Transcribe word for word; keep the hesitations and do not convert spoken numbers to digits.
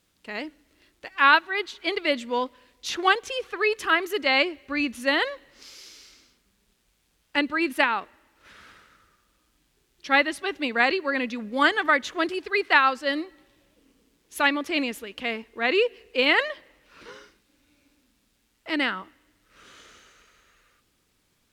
Okay? The average individual twenty-three times a day breathes in and breathes out. Try this with me. Ready? We're going to do one of our twenty-three thousand simultaneously. Okay? Ready? In and out.